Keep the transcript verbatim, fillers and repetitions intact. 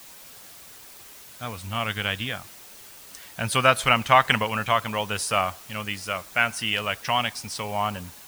That was not a good idea. And so that's what I'm talking about when we're talking about all this, uh, you know, these uh, fancy electronics and so on, and